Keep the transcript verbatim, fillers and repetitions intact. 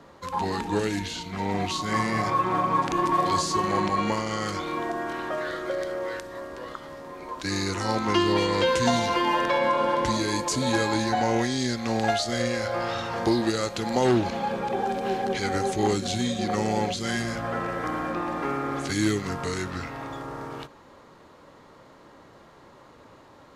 Boy Grace, you know what I'm saying? There's something on my mind. Dead homies, R I P, P A T L E M O N, know what I'm saying? Booby out the mo. Heaven for a G, you know what I'm saying? Feel me, baby.